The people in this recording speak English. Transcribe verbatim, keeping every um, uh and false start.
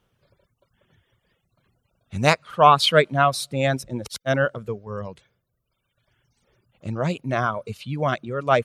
And that cross right now stands in the center of the world. And right now, if you want your life